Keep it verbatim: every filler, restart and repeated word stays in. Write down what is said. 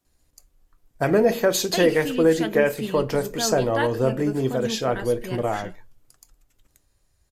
Ymenechir strategaeth weledigaeth y Llywodraeth bresennol o ddyblu nifer y siaradwyr Cymraeg.